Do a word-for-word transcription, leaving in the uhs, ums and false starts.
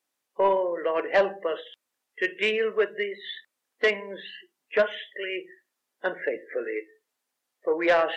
Oh, Lord, help us to deal with these things justly and faithfully, for we ask